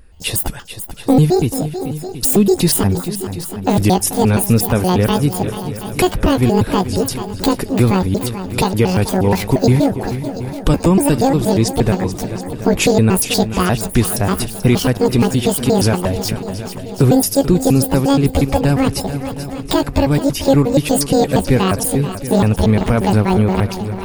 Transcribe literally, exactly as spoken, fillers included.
Не верите? Судите сами. В детстве нас наставляли родители. Как правильно ходить, как говорить, как держать ложку и вилку. Потом садилась в жизнь педагога. Учили нас читать, писать, решать математические задачи. В институте наставляли преподаватели. Как проводить хирургические операции, я, например, по образованию врача.